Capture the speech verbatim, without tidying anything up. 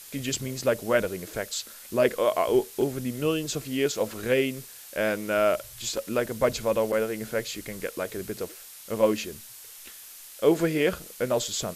it just means like weathering effects, like uh, uh, over the millions of years of rain and uh, just like a bunch of other weathering effects, you can get like a bit of erosion over here, and also sun.